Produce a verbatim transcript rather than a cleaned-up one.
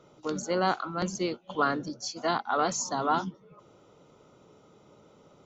Mozilla amaze kubandikira abasaba